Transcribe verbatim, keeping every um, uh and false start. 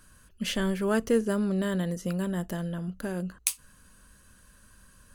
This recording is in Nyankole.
mushanju waatezamu munaana nizinga n'ataano na mukaaga